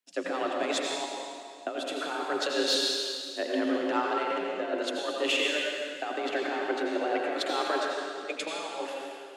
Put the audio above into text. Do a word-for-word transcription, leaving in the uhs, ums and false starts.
of college baseball. Those two conferences that heavily dominated uh, the sport this year, Southeastern Conference and the Atlantic Coast Conference. Big twelve